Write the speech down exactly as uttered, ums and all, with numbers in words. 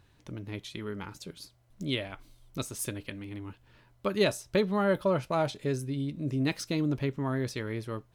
them in H D remasters. Yeah, that's the cynic in me anyway. But yes, Paper Mario Color Splash is the the next game in the Paper Mario series. We're